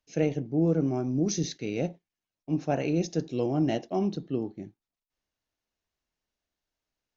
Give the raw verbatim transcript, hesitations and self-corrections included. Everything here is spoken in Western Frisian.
freget boeren mei mûzeskear om foarearst it lân net om te ploegjen.